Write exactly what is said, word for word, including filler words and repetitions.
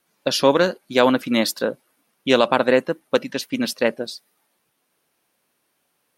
A sobre hi ha una finestra i a la part dreta petites finestretes.